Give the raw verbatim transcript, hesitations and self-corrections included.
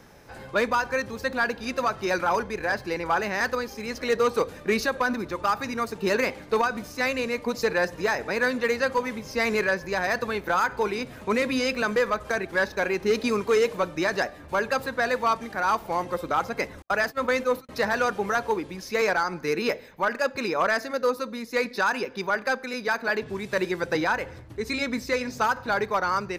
वहीं बात करें दूसरे खिलाड़ी की तो वह के एल राहुल भी रेस्ट लेने वाले हैं। तो वहीं सीरीज के लिए दोस्तों ऋषभ पंत भी जो काफी दिनों से खेल रहे हैं तो वह बीसीसीआई ने इन्हें खुद से रेस्ट दिया है। वहीं रविंद्र जडेजा को भी बीसीसीआई ने रेस्ट दिया है। तो वहीं विराट कोहली उन्हें भी एक लंबे वक्त का रिक्वेस्ट कर रहे थे कि उनको एक वक्त दिया जाए, वर्ल्ड कप से पहले वो अपनी खराब फॉर्म को सुधार सके। और ऐसे में वहीं दोस्तों चहल और बुमराह को भी बीसीसीआई आराम दे रही है वर्ल्ड कप के लिए। और ऐसे में दोस्तों बीसीसीआई चाह रही है कि वर्ल्ड कप के लिए यह खिलाड़ी पूरी तरीके से तैयार है, इसीलिए बीसीसीआई इन सात खिलाड़ी को आराम दे